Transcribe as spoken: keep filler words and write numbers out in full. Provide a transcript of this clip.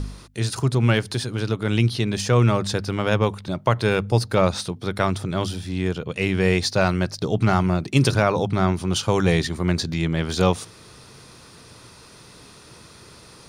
is het goed om even tussen... We zullen ook een linkje in de show notes zetten. Maar we hebben ook een aparte podcast op het account van Elsevier E W staan met de opname, de integrale opname van de schoollezing voor mensen die hem even zelf